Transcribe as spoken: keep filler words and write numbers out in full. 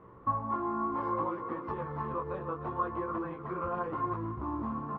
Сколько тех ждет этот лагерный край.